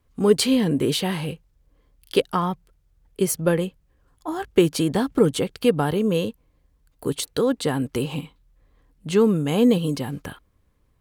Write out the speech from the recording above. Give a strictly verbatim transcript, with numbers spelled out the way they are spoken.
مجھے اندیشہ ہے کہ آپ اس بڑے اور پیچیدہ پروجیکٹ کے بارے میں کچھ تو جانتے ہیں جو میں نہیں جانتا۔